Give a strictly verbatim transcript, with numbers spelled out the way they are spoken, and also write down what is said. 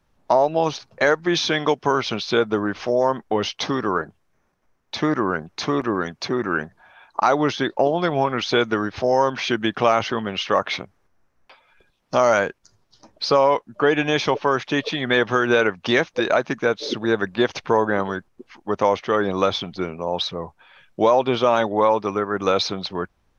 almost every single person said the reform was tutoring, tutoring, tutoring, tutoring. I was the only one who said the reform should be classroom instruction. All right. So great initial first teaching. You may have heard that of GIFT. I think that's, we have a GIFT program with, with Australian lessons in it also. Well-designed, well-delivered lessons where